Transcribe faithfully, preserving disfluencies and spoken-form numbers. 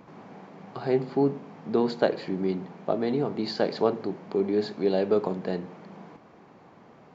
a handful those types remain but many of these sites want to produce reliable content